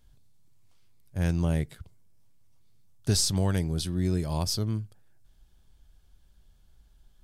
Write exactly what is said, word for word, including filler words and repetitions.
And like this morning was really awesome.